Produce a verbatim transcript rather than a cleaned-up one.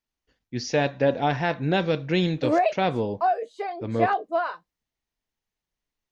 You said that I had never dreamed of Rich travel. Ocean the Jumper!